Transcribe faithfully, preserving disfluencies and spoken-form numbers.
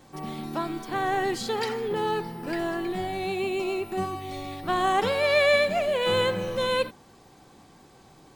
Van het huiselijke leven waarin